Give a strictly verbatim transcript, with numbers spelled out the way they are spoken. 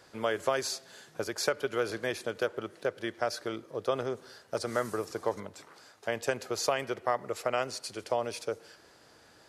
In my advice has accepted the resignation of Deputy, Deputy Paschal O'Donoghue as a member of the Government. I intend to assign the Department of Finance to the Taoiseach